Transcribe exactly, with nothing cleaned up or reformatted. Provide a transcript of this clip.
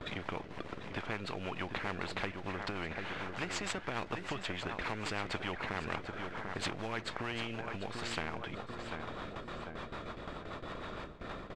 you've got, depends on what your camera is capable of doing. This is about the footage that comes out of your camera. Is it widescreen, and what's the sound?